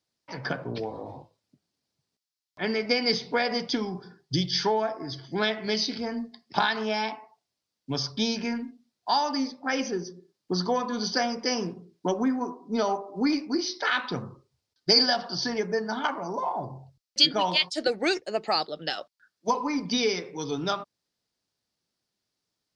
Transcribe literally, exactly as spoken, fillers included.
and cut the water off. And then it spread it to Detroit, it's Flint, Michigan, Pontiac, Muskegon. All these places was going through the same thing. But we were, you know, we, we stopped them. They left the city of Benton Harbor alone. Did we get to the root of the problem, though? What we did was enough